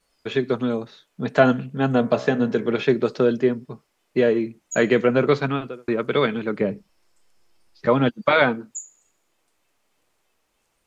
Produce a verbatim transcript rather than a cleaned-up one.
Proyectos nuevos. Me están, me andan paseando entre proyectos todo el tiempo. Y hay, hay que aprender cosas nuevas todos los días, pero bueno, es lo que hay. Si a uno le pagan,